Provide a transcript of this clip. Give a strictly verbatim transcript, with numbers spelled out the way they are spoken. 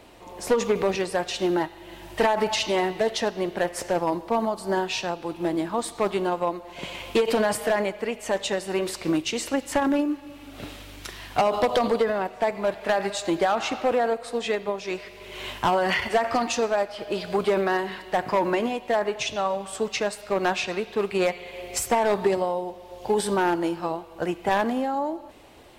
služby Božie začneme tradične večerným predspevom Pomoc naša, buď mene Hospodinovom. Je to na strane tridsaťšesť s rímskymi číslicami. Potom budeme mať takmer tradičný ďalší poriadok služieb Božích, ale zakončovať ich budeme takou menej tradičnou súčiastkou našej liturgie starobylou Kuzmányho litániou.